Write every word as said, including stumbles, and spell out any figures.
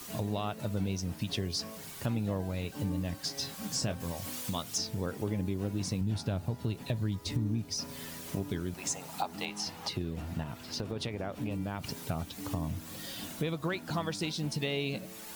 a lot of amazing features coming your way in the next several months. We're, we're going to be releasing new stuff. Hopefully every two weeks we'll be releasing updates to Mappd. So go check it out. Again, mappd dot com. We have a great conversation today